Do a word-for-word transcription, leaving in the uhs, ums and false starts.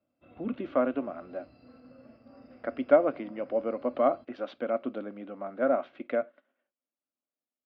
pur di fare domande. Capitava che il mio povero papà, esasperato dalle mie domande a raffica,